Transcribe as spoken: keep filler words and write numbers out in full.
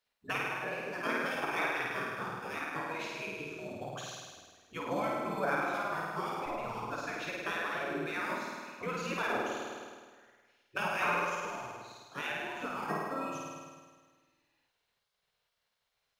You want to have some coffee on the section that I emails? You'll see my books. Now I have stones. I have books on our books.